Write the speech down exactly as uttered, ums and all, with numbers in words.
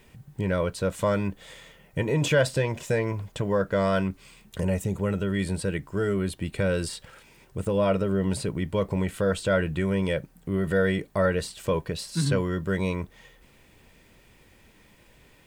You know, it's a fun and interesting thing to work on. And I think one of the reasons that it grew is because with a lot of the rooms that we booked when we first started doing it, we were very artist focused. Mm-hmm. So we were bringing